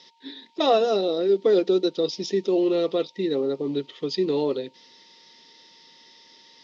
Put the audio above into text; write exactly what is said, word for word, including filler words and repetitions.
No, no, no, e poi te l'ho detto, ho assistito a una partita, quella con il Frosinone.